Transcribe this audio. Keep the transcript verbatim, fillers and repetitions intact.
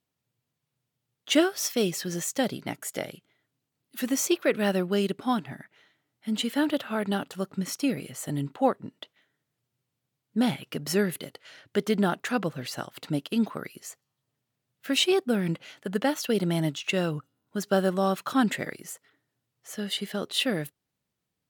Jo's face was a study next day, for the secret rather weighed upon her, and she found it hard not to look mysterious and important. Meg observed it, but did not trouble herself to make inquiries, for she had learned that the best way to manage Jo was by the law of contraries, so she felt sure of